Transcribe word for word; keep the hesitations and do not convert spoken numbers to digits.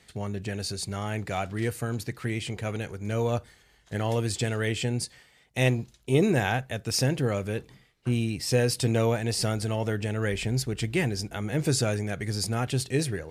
one to Genesis nine, God reaffirms the creation covenant with Noah and all of his generations. And in that, at the center of it, he says to Noah and his sons and all their generations, which again, is I'm emphasizing that because it's not just Israel.